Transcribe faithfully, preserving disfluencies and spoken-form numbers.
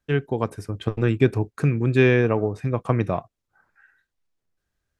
것 같아서 저는 이게 더 큰 문제라고 생각합니다.